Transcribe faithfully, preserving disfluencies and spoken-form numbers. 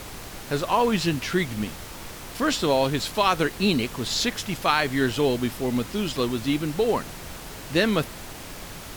has always intrigued me. First of all, his father Enoch was sixty-five years old before Methuselah was even born. Then